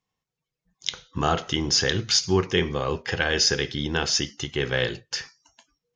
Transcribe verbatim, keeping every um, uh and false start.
Martin selbst wurde im Wahlkreis Regina City gewählt.